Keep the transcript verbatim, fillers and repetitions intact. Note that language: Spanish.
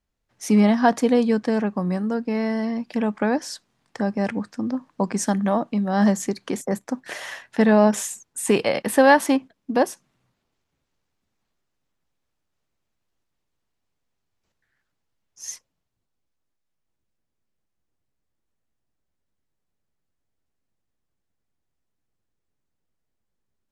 Si vienes a Chile, yo te recomiendo que, que lo pruebes. Te va a quedar gustando. O quizás no, y me vas a decir qué es esto. Pero s- sí, eh, se ve así, ¿ves? Sí.